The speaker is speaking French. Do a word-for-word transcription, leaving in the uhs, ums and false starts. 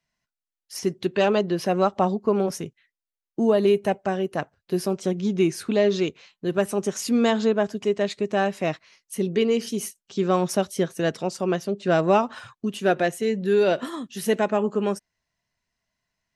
c'est de te permettre de savoir par où commencer, où aller étape par étape, te sentir guidé, soulagé, ne pas te sentir submergé par toutes les tâches que tu as à faire. C'est le bénéfice qui va en sortir, c'est la transformation que tu vas avoir, où tu vas passer de euh, « je ne sais pas par où commencer »